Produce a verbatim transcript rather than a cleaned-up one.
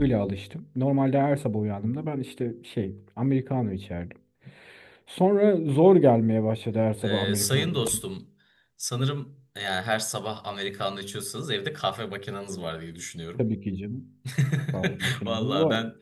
Öyle alıştım. Normalde her sabah uyandığımda ben işte şey Americano içerdim. Sonra zor gelmeye başladı her sabah Ee, sayın Americano içmek. dostum, sanırım yani her sabah Americano içiyorsanız evde kahve makineniz var diye düşünüyorum. Tabii ki canım. Kahve makinemiz Vallahi var. ben